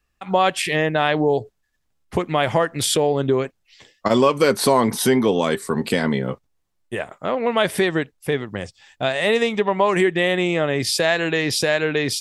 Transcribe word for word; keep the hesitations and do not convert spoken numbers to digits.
much, and I will put my heart and soul into it. I love that song Single Life from Cameo. Yeah, one of my favorite favorite bands. Uh, anything to promote here, Danny, on a Saturday, Saturday,